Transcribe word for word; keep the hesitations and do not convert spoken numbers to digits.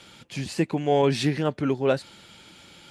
Tu sais comment gérer un peu le relation